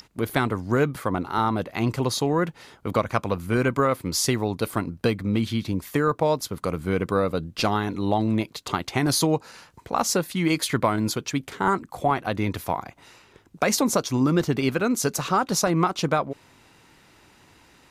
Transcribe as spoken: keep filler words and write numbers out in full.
We've found a rib from an armoured ankylosaurid. We've got a couple of vertebrae from several different big meat-eating theropods. We've got a vertebra of a giant long-necked titanosaur, plus a few extra bones which we can't quite identify. Based on such limited evidence, it's hard to say much about what